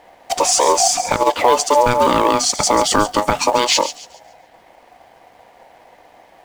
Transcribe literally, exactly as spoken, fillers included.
This is heavily occurs in many areas as a result of ventilation.